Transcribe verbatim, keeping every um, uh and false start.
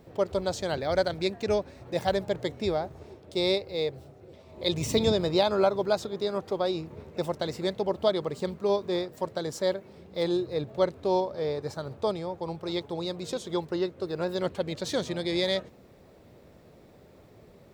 puertos nacionales. Ahora también quiero dejar en perspectiva que eh, el diseño de mediano o largo plazo que tiene nuestro país de fortalecimiento portuario, por ejemplo, de fortalecer el, el puerto eh, de San Antonio con un proyecto muy ambicioso, que es un proyecto que no es de nuestra administración, sino que viene